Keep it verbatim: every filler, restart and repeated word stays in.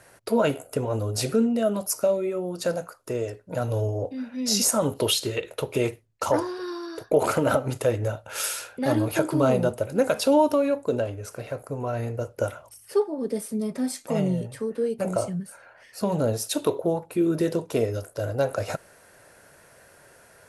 とは言っても、あの、自分であの、使う用じゃなくて、あの、うんうん。資産として時計買おっとあこうかな、みたいな、あ、なあの、るほひゃくまん円だっど。たら、なんかちょうど良くないですか？ ひゃく 万円だったら。そうですね。確えかにちえ、ょうどいいかなんか、もしれません。そうなんです。ちょっと高級腕時計だったら、なんか